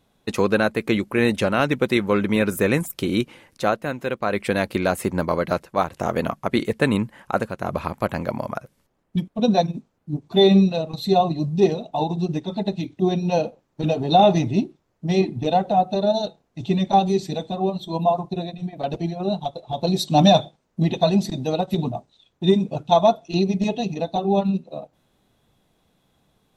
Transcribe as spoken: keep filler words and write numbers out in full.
චෝදනාත් එක්ක යුක්‍රේන ජනාධිපති වොල්ඩිමිර් සෙලෙන්ස්කී ජාත්‍යන්තර පරීක්ෂණයක් ඉල්ලා සිටින බවටත් වාර්තා වෙනවා. අපි එතනින් අද කතා බහ පටන් ගමු. ඉතින් දැන් යුක්‍රේන රුසියාව යුද්ධය අවුරුදු දෙකකට කිට්ටු වෙන්න වෙන වෙලාවේදී මේ දෙරට අතර එකිනෙකාගේ සිරකරුවන් සුවමාරු කර ගැනීමේ වැඩපිළිවෙල හතළිස් නවයක් මීට කලින් සිද්ධ වෙලා තිබුණා. ඉතින් තවත් ඒ විදිහට හිරකරුවන්